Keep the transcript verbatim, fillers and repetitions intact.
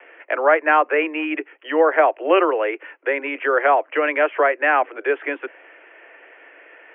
And right now, they need your help. Literally, they need your help. Joining us right now from the Disc Institute.